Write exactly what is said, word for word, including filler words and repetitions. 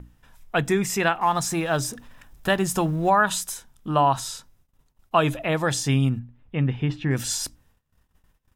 I do see that honestly as that is the worst loss I've ever seen in the history of